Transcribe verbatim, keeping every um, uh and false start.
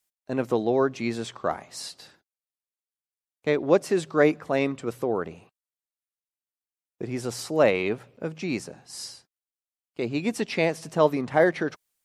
and of the Lord Jesus Christ. Okay, what's his great claim to authority? That he's a slave of Jesus. Okay, he gets a chance to tell the entire church